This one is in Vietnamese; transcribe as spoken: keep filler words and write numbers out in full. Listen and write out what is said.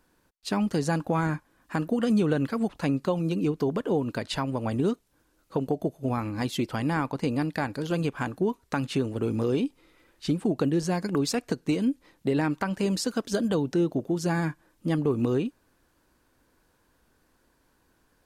Trong thời gian qua, Hàn Quốc đã nhiều lần khắc phục thành công những yếu tố bất ổn cả trong và ngoài nước. Không có cuộc khủng hoảng hay suy thoái nào có thể ngăn cản các doanh nghiệp Hàn Quốc tăng trưởng và đổi mới. Chính phủ cần đưa ra các đối sách thực tiễn để làm tăng thêm sức hấp dẫn đầu tư của quốc gia nhằm đổi mới,